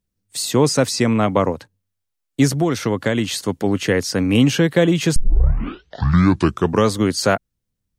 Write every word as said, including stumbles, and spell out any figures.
Все совсем наоборот. Из большего количества получается меньшее количество клеток, образуется